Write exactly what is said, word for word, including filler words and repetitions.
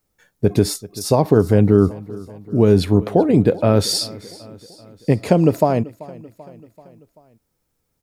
that this software vendor was reporting to us, and come to find